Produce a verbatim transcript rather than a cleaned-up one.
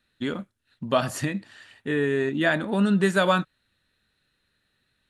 diyor bazen. E, Yani onun dezavantajı